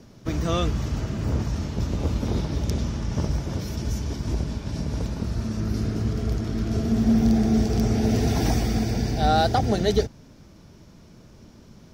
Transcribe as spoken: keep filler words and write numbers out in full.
Bình thường. À, tóc mình nó dựng